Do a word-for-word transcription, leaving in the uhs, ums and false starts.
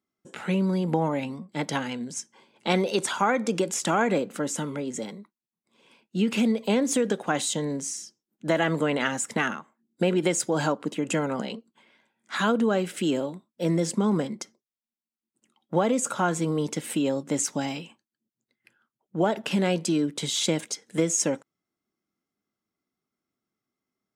supremely boring at times, and it's hard to get started for some reason. You can answer the questions that I'm going to ask now. Maybe this will help with your journaling. How do I feel in this moment? What is causing me to feel this way? What can I do to shift this circle?